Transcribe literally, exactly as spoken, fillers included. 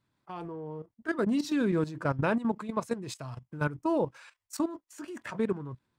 あの、例えばにじゅうよじかん何も食いませんでしたってなると、その次食べるもの